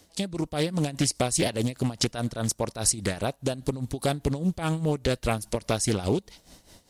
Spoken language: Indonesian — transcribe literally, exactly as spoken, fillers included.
berupaya mengantisipasi adanya kemacetan transportasi darat dan penumpukan penumpang moda transportasi laut